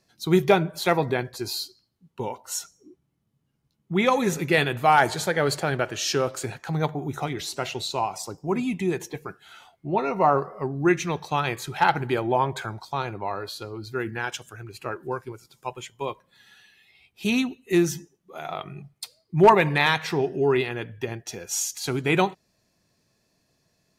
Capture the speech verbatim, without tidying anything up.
So we've done several dentist books. We always, again, advise, just like I was telling about the Shooks and coming up with what we call your special sauce. Like, what do you do that's different? One of our original clients, who happened to be a long-term client of ours, so it was very natural for him to start working with us to publish a book. He is um, more of a natural-oriented dentist. So they don't